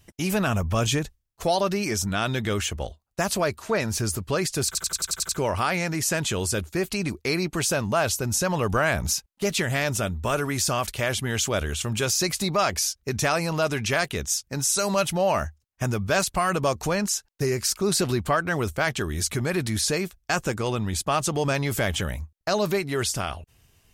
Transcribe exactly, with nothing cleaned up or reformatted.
Even on a budget, quality is non-negotiable. That's why Quince is the place to score high-end essentials at fifty to eighty percent less than similar brands. Get your hands on buttery soft cashmere sweaters from just sixty bucks, Italian leather jackets, and so much more. And the best part about Quince, they exclusively partner with factories committed to safe, ethical, and responsible manufacturing. Elevate your style